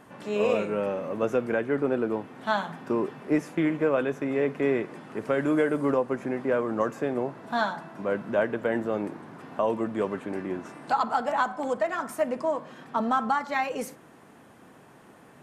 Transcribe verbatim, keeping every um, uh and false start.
और बस अब ग्रेजुएट होने लगा हूँ। हाँ। तो इस फील्ड के वाले से ये है कि if I do get a good opportunity I would not से no, but that depends on how good the opportunity is. तो अब अगर आपको होता है ना, अक्सर देखो अम्मा अब्बा चाहे इस